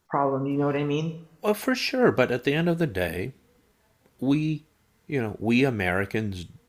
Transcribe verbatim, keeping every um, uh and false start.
problem. You know what I mean? Well, for sure, but at the end of the day, we, you know, we Americans